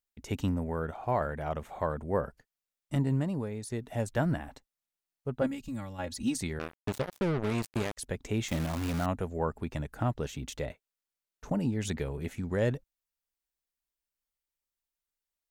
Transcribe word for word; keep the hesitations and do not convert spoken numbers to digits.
taking the word hard out of hard work. And in many ways, it has done that. But by making our lives easier, it's also raised the expectation on the amount of work we can accomplish each day. Twenty years ago, if you read